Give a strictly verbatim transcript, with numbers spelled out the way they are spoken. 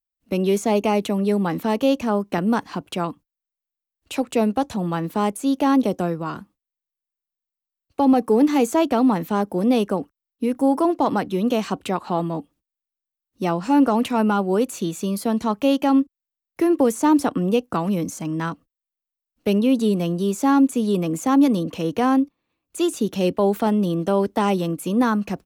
並與世界重要文化機構緊密合作，促進不同文化之間嘅對話。博物館係西九文化管理局與故宮博物院嘅合作項目，由香港賽馬會慈善信託基金捐撥三十五億港元成立，並於二零二三至二零三一年期間支持其部分年度大型展覽及